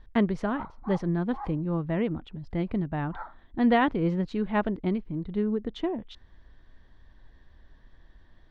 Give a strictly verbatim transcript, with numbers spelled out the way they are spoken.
And besides, there's another thing you're very much mistaken about, and that is that you haven't anything to do with the church.